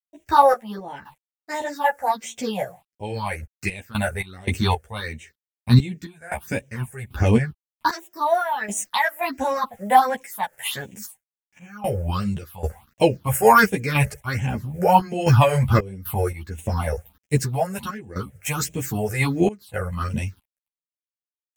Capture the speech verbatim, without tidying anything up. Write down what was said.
Power of you are. That is our pledge to you. Oh, I definitely like your pledge. And you do that for every poem? Of course. Every poem, no exceptions. How wonderful. Oh, before I forget, I have one more home poem for you to file. It's one that I wrote just before the award ceremony.